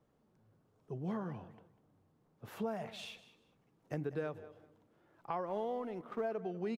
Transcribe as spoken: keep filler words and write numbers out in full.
the world, the flesh, and the devil. Our own incredible weakness